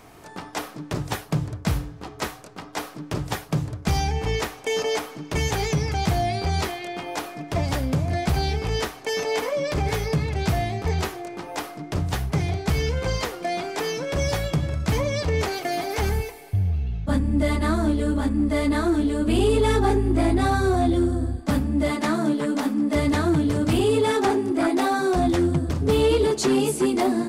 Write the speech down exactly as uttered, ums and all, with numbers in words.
వందనాలు వందనాలు వేల వందనాలు వందనాలు వందనాలు వేల వందనాలు మేలు చేసిన